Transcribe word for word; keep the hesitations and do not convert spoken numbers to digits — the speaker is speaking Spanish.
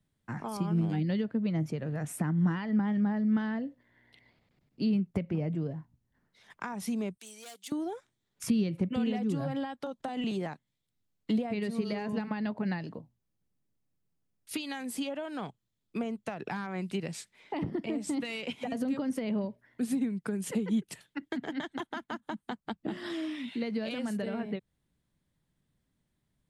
Ah, sí, Ah, me no. imagino yo que financiero, o sea, está mal, mal, mal, mal y te pide ayuda. Ah, si me pide ayuda, Sí, él te no pide le ayudo ayuda, en la totalidad. Le pero si le das la ayudo mano con algo. financiero, no. Mental. Ah, mentiras. Este, Le das es un que consejo, sí, un consejito. le ayudas a mandar hojas Este, de...